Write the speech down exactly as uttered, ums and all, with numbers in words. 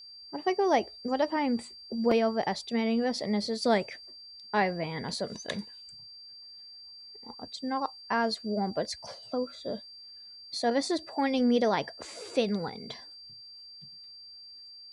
What if I go like, what if I'm way overestimating this and this is like Iran or something? Oh, it's not as warm, but it's closer. So this is pointing me to like Finland.